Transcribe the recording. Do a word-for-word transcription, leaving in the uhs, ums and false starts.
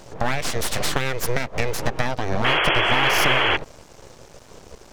Braces to transmit into the building. Link device on.